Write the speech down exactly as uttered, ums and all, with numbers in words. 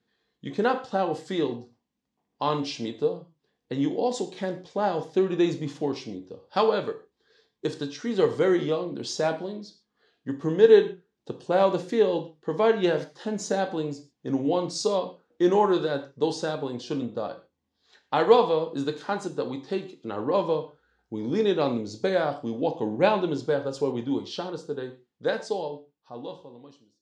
You cannot plow a field on Shemitah, and you also can't plow thirty days before Shemitah. However, if the trees are very young, they're saplings, you're permitted to plow the field, provided you have ten saplings in one saw, in order that those saplings shouldn't die. Arava is the concept that we take an arava, we lean it on the Mizbeach, we walk around the Mizbeach, that's why we do a Shanis today. That's all. Halacha l'Moshe.